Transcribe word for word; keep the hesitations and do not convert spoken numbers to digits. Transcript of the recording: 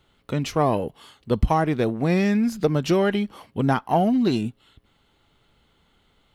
control. The party that wins the majority will not only